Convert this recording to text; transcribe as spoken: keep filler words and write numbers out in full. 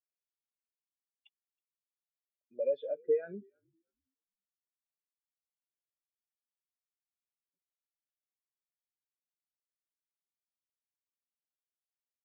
بلاش اكل يعني.